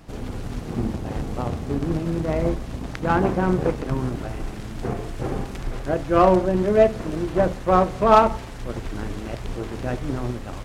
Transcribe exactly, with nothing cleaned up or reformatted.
Booming day, Johnny come picking on the bank. I drove into Richmond just twelve o'clock, but my net was a judging on the dock.